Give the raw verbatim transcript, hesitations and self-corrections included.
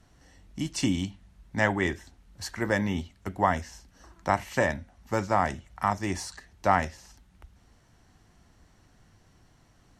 I ti, newydd, ysgrifennu y gwaith, darllen, fyddai, addysg, daeth.